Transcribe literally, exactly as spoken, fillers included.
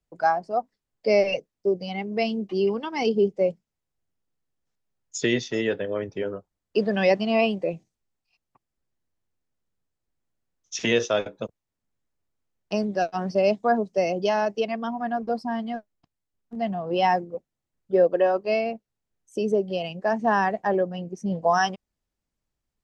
tu caso, que tú tienes veintiuno, me dijiste, Sí, sí, yo tengo veintiuno. y tu novia tiene veinte. Sí, exacto. Entonces, pues ustedes ya tienen más o menos dos años de noviazgo. Yo creo que si se quieren casar a los veinticinco años,